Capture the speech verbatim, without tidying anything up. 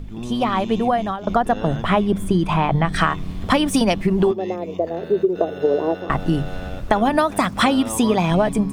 ที่ย้ายไปด้วยเนาะแล้วก็จะเปิดไพ่ยิปซีแทนนะคะไพ่ยิปซีเนี่ยพิมพ์ดูมานานเหมือนกันนะจริงๆก่อนโหราศาสตร์อีกแต่ว่านอกจากไพ่ยิปซีแล้วอะจริง